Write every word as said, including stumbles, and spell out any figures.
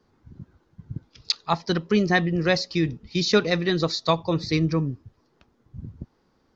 After the prince had been rescued, he showed evidence of Stockholm Syndrome.